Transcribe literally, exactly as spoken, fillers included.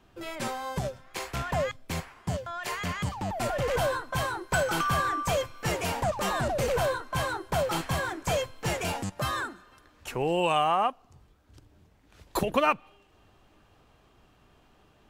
今日はここだ。